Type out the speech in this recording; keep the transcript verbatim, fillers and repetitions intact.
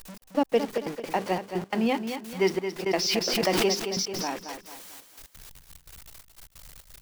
va pertànyer a Transsilvània des de la creació d'aquest principat.